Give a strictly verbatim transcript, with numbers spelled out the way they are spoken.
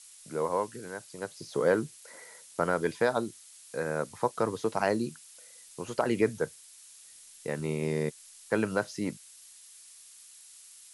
لو هاوجه لنفسي نفس السؤال، فأنا بالفعل آآ بافكّر بصوت عالي، وصوت عالي جدًا، يعني باكلّم نفسي